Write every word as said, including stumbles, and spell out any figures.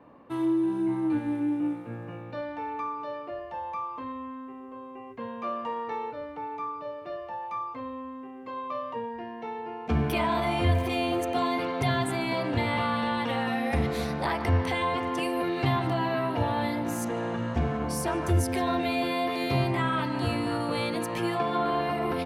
Something's coming on you and it's pure.